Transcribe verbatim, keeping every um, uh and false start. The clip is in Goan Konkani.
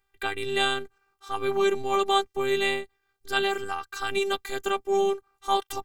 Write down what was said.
काडिल्ल्यान हांवें वयर मळबांत पळयलें जाल्यार लाखांनी नखेत्रां पळोवन हांव थक्क